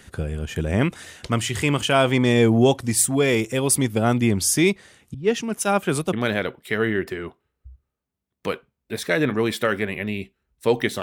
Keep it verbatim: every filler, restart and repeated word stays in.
הקריירה שלהם. ממשיכים עכשיו עם Walk This Way, אירוסמית ו-Run די אם סי. יש מצב שזאת... He might have had a carrier too, but this guy didn't really start getting any focus on